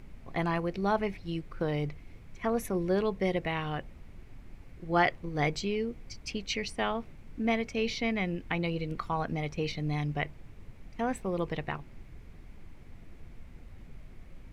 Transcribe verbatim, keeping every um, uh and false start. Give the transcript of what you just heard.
And I would love if you could tell us a little bit about what led you to teach yourself meditation. And I know you didn't call it meditation then, but tell us a little bit about